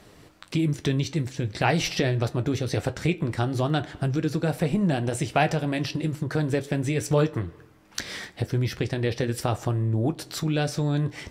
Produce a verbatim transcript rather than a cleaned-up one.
Geimpfte, Nicht-Impfte gleichstellen, was man durchaus ja vertreten kann, sondern man würde sogar verhindern, dass sich weitere Menschen impfen können, selbst wenn sie es wollten. Herr Füllmich spricht an der Stelle zwar von Notzulassungen,